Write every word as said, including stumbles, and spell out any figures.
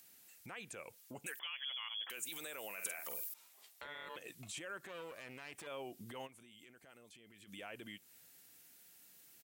Naito when they're because even they don't want to tackle it. Um, Jericho and Naito going for the Intercontinental Championship, the I W